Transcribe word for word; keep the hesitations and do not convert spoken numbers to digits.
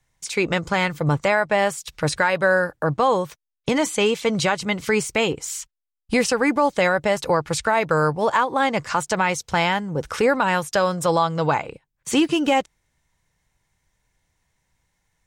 treatment plan from a therapist, prescriber, or both in a safe and judgment-free space. Your Cerebral therapist or prescriber will outline a customized plan with clear milestones along the way, so you can get